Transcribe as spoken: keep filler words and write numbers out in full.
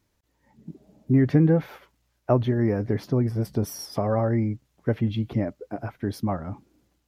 Near Tindouf, Algeria, there still exists a Sahrawi refugee camp after Smara.